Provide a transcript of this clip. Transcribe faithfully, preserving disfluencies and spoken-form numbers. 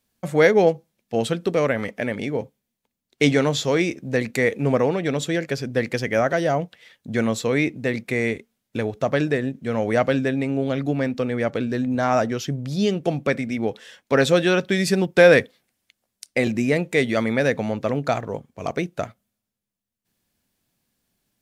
fuego, puedo ser tu peor enemigo. Y yo no soy del que, número uno, yo no soy el que se, del que se queda callado. Yo no soy del que le gusta perder. Yo no voy a perder ningún argumento, ni voy a perder nada. Yo soy bien competitivo. Por eso yo le estoy diciendo a ustedes, el día en que yo a mí me dé con montar un carro para la pista,